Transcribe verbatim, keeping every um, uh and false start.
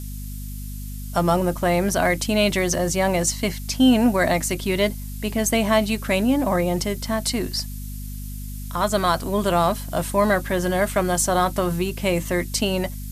Among the claims are teenagers as young as fifteen were executed because they had Ukrainian-oriented tattoos. Azamat Uldurov, a former prisoner from the Saratov V K thirteen,